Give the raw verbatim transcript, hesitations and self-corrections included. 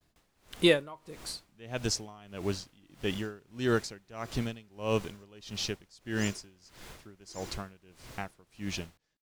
Yeah, Noctics. They had this line that was that your lyrics are documenting love and relationship experiences through this alternative Afrofusion.